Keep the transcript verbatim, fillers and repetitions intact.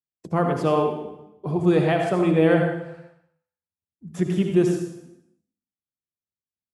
department. So hopefully they have somebody there to keep this